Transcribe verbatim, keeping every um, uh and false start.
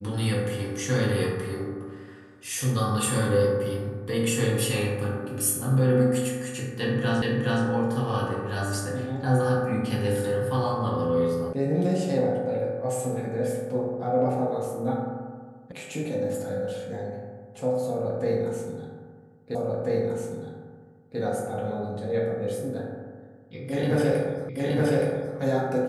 Bunu yapayım, şöyle yapayım, şundan da şöyle yapayım, belki şöyle bir şey yaparım gibisinden böyle bir küçük küçük de biraz de biraz orta vadeli, biraz işte biraz daha büyük hedeflerim falan da var o yüzden. Benim de şey var böyle asıl hedef bu araba falan aslında küçük hedef sayılır yani çok sonra değil aslında. Sonra değil aslında. Biraz paran olunca yapabilirsin de. Benim böyle, benim böyle hayattaki